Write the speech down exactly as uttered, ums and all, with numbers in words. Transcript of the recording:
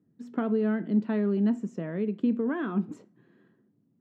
probably aren't entirely necessary to keep around.